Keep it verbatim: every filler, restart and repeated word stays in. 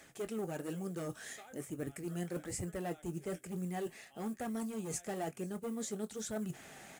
cualquier lugar del mundo. El cibercrimen representa la actividad criminal a un tamaño y escala que no vemos en otros ámbitos.